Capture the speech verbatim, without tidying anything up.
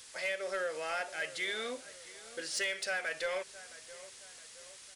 handle her a lot. I do, but at the same time I don't.